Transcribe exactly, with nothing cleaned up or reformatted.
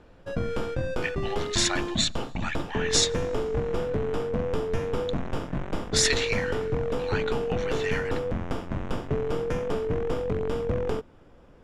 And all the disciples spoke likewise. Sit here while I go over there and